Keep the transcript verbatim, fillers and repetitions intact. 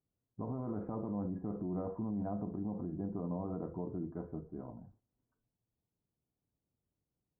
Dopo aver lasciato la magistratura, fu nominato primo presidente d'onore della Corte di Cassazione.